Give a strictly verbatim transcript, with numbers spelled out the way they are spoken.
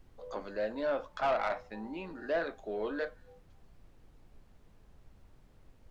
qbelani ad qarɛet-nni n larkul